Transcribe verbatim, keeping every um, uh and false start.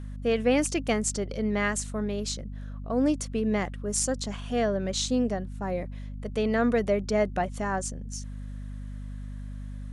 They advanced against it in mass formation, only to be met with such a hail of machine gun fire that they numbered their dead by thousands.